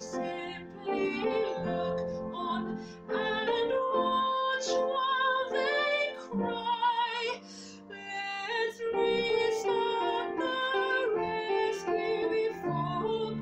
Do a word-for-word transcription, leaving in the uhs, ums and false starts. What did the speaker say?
Simply look on and watch while they cry. Let's reach